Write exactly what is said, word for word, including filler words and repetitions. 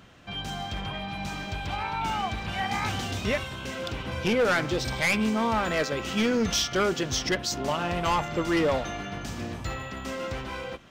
Yep. Here I'm just hanging on as a huge sturgeon strips line off the reel.